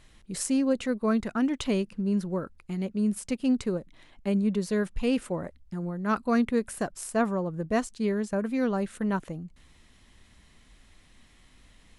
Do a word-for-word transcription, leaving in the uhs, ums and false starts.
You see, what you're going to undertake means work, and it means sticking to it, and you deserve pay for it, and we're not going to accept several of the best years out of your life for nothing.